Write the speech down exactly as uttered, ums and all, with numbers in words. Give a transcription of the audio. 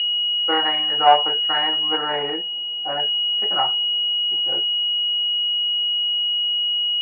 surname is also transliterated as Tikhonov, because